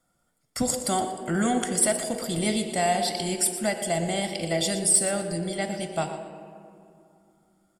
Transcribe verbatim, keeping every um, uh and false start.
Pourtant, l'oncle s'approprie l'héritage et exploite la mère et la jeune sœur de Milarépa.